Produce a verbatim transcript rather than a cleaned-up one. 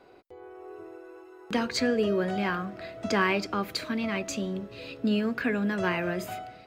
Doctor Li Wenliang died of twenty nineteen new coronavirus.